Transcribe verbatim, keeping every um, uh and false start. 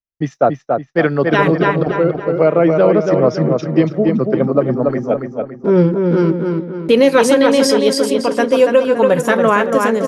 amistad, amistad, pero no tenemos la misma raíz de ahora, sino hace mucho tiempo, no tenemos la misma amistad. Mm, mm, mm. Tienes razón en eso, y eso es importante, yo creo que conversarlo antes en el